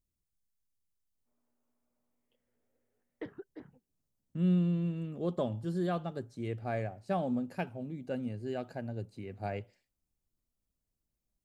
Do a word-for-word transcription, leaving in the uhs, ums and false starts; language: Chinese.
嗯，我懂，就是要那个节拍啦。像我们看红绿灯也是要看那个节拍。